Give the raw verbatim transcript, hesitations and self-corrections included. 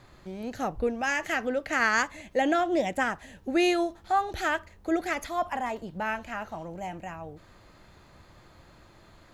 อืมขอบคุณมากค่ะคุณลูกค้าแล้วนอกเหนือจากวิวห้องพักคุณลูกค้าชอบอะไรอีกบ้างคะของโรงแรมเรา